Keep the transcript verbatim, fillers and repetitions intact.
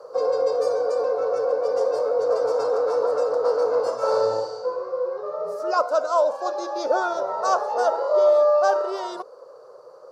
Flattern auf und in die Höhe. Ach, herrje, herrje.